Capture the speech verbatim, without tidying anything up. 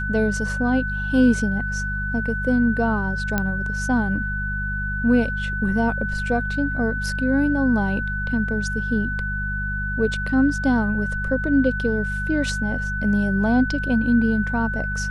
There is a slight haziness, like a thin gauze drawn over the sun, which, without obstructing or obscuring the light, tempers the heat, which comes down with perpendicular fierceness in the Atlantic and Indian tropics.